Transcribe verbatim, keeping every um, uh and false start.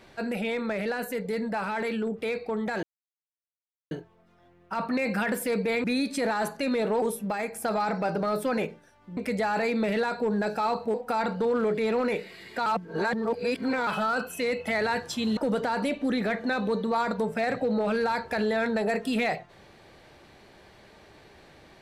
है महिला से दिन दहाड़े लूटे कुंडल। अपने घर से बैंक बीच रास्ते में रोक उस बाइक सवार बदमाशों ने बैंक जा रही महिला को नकाब कर दो लुटेरों ने हाथ से थैला छीन। को बता दें पूरी घटना बुधवार दोपहर को मोहल्ला कल्याण नगर की है।